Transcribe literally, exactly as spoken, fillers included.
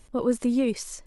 What was the use?